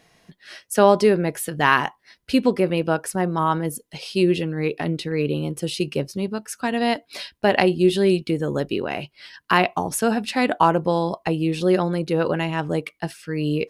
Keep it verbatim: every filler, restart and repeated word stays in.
So I'll do a mix of that. People give me books. My mom is huge in re- into reading, and so she gives me books quite a bit, but I usually do the Libby way. I also have tried Audible. I usually only do it when I have like a free